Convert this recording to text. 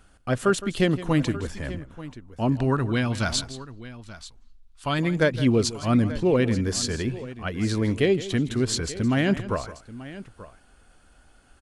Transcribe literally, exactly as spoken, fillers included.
I first became acquainted with him on board a whale vessel. Finding that he was unemployed in this city, I easily engaged him to assist in my enterprise.